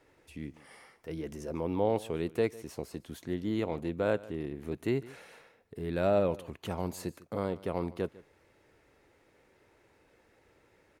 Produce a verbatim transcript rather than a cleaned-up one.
Tu, il y a des amendements sur les textes, tu es censé tous les lire, en débattre, les voter. Et là, entre le quarante-sept un et quarante-quatre